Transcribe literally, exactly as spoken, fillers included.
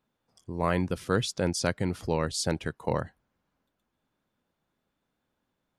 Line the first and second floor center core.